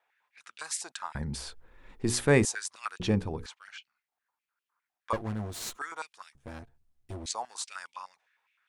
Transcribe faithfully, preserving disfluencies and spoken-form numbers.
At the best of times, his face has not a gentle expression. But when it was screwed up like that, it was almost diabolical.